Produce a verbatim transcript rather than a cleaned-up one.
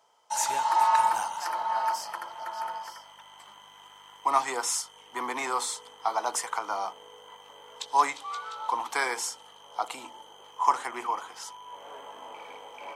Buenos días, bienvenidos a Galaxia Escaldada. Hoy, con ustedes, aquí, Jorge Luis Borges.